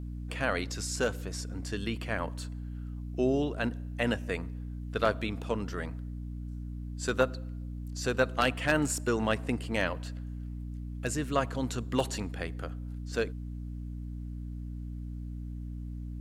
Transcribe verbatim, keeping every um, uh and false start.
carry to surface and to leak out all and anything that I've been pondering, so that so that I can spill my thinking out, as if like onto blotting paper, so